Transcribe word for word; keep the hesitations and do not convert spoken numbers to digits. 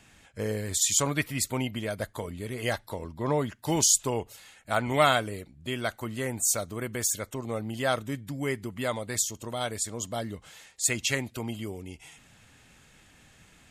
eh, si sono detti disponibili ad accogliere e accolgono. Il costo annuale dell'accoglienza dovrebbe essere attorno al miliardo e due, dobbiamo adesso trovare, se non sbaglio, seicento milioni.